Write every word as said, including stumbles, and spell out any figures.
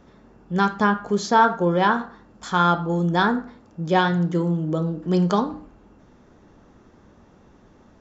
Nanakusa Gayu Papadum Jajangmyeon